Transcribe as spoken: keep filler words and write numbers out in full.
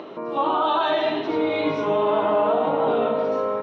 Find Jesus.